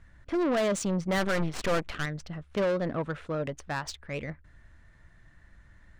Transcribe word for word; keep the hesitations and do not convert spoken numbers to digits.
Kilauea seems never in historic times to have filled and overflowed its vast crater.